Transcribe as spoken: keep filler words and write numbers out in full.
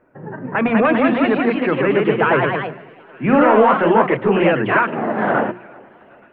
I mean, once you see the picture of Lady Godiva, you don't want to look at too many other jockeys.